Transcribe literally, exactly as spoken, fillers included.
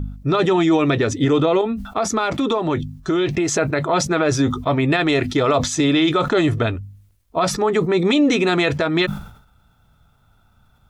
Nagyon jól megy az irodalom, azt már tudom, hogy költészetnek azt nevezzük, ami nem ér ki a lap széléig a könyvben. Azt mondjuk még mindig nem értem, miért...